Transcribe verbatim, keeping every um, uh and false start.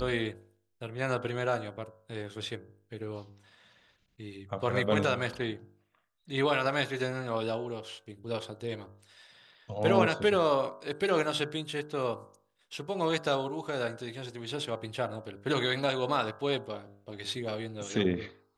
Estoy terminando el primer año aparte, eh, recién, pero y por mi Apenas cuenta ven. también estoy. Y bueno, también estoy teniendo laburos vinculados al tema. Pero Oh, bueno, sí, sí. espero, espero que no se pinche esto. Supongo que esta burbuja de la inteligencia artificial se va a pinchar, ¿no? Pero espero que venga algo más después para que siga habiendo Sí, laburo.